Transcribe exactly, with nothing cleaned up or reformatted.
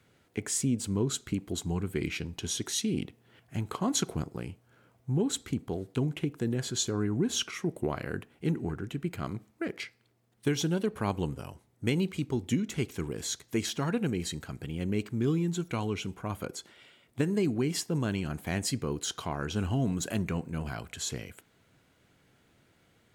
exceeds most people's motivation to succeed, and consequently, most people don't take the necessary risks required in order to become rich. There's another problem, though. Many people do take the risk. They start an amazing company and make millions of dollars in profits. Then they waste the money on fancy boats, cars, and homes and don't know how to save.